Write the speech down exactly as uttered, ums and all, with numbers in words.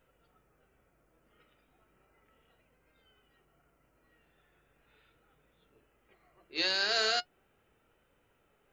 يا